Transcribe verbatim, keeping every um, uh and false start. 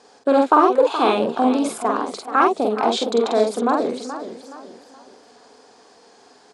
But if I could hang Undie Scott, I think I should deter some others.